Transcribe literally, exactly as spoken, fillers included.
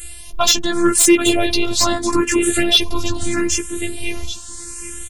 I should never have failed your idea of science poetry, the friendship of the friendship within here.